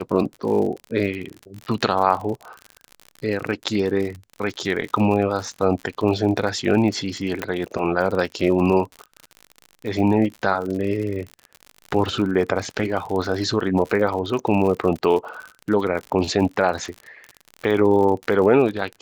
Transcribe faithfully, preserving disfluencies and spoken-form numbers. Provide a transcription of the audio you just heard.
de pronto eh, tu trabajo eh, requiere, requiere como de bastante concentración. Y sí, sí, el reggaetón, la verdad que uno es inevitable por sus letras pegajosas y su ritmo pegajoso, como de pronto lograr concentrarse. Pero, pero bueno, ya